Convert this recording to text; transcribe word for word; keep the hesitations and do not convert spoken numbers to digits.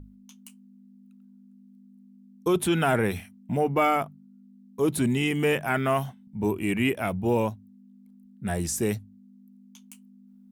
Otu narị mụbaa otu n'ime anọ bụ iri abụọ na ise.